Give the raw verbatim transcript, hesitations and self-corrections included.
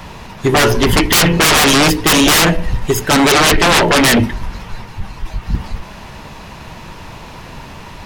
He was defeated for at least a year his Conservative opponent.